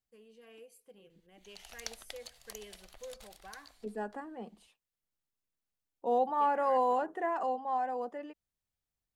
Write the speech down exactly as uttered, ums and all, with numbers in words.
Isso aí já é extremo, né? Deixar ele ser preso por roubar. Exatamente. Ou uma hora ou outra, ou uma hora ou outra ele